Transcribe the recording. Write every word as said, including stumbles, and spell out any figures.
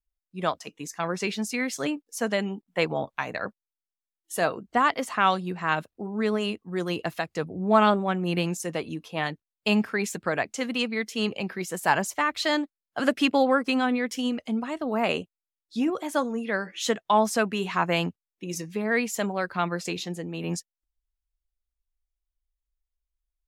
you don't take these conversations seriously, so then they won't either. So that is how you have really, really effective one-on-one meetings so that you can increase the productivity of your team, increase the satisfaction of the people working on your team. And by the way, you as a leader should also be having these very similar conversations and meetings